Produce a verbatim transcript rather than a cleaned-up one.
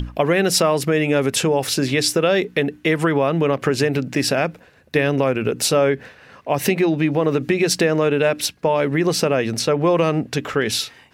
I ran a sales meeting over two offices yesterday, and everyone, when I presented this app, downloaded it. So I think it will be one of the biggest downloaded apps by real estate agents. So well done to Chris.